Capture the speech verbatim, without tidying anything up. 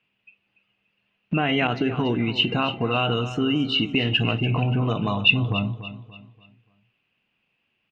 麦亚最后与其他普罗阿德斯一起变成了天空中的昴星团。